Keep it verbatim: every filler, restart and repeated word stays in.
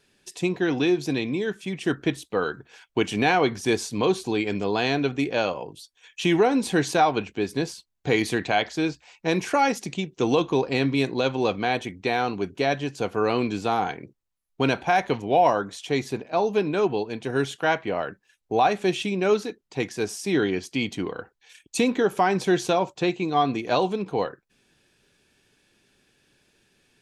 Tinker lives in a near-future Pittsburgh, which now exists mostly in the land of the elves. She runs her salvage business, pays her taxes, and tries to keep the local ambient level of magic down with gadgets of her own design. When a pack of wargs chase an elven noble into her scrapyard, life as she knows it takes a serious detour. Tinker finds herself taking on the elven court.